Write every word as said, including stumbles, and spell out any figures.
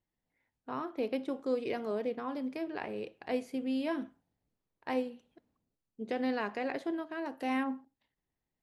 Đó thì cái chung cư chị đang ở thì nó liên kết với lại a xê bê á. A cho nên là cái lãi suất nó khá là cao.